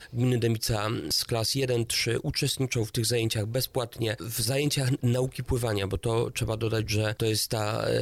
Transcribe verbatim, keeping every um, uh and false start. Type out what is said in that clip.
Gminy Dębica z klas jeden trzy uczestniczą w tych zajęciach bezpłatnie, w zajęciach nauki pływania, bo to trzeba dodać, że to jest ta